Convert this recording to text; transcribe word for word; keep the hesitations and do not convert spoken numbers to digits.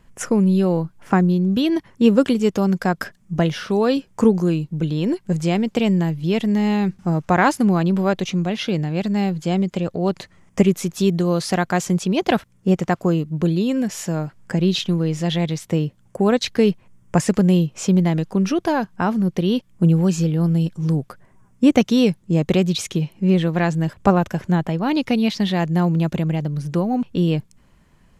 Цхунью фаминьбин, и выглядит он как большой круглый блин в диаметре, наверное, по-разному, они бывают очень большие, наверное, в диаметре от тридцати до сорока сантиметров. И это такой блин с коричневой зажаристой корочкой, посыпанный семенами кунжута, а внутри у него зеленый лук. И такие я периодически вижу в разных палатках на Тайване, конечно же. Одна у меня прямо рядом с домом. И